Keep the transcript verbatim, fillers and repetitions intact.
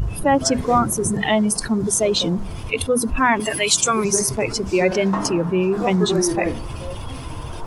Furtive glances and earnest conversation, it was apparent that they strongly suspected the identity of the avenging spectre.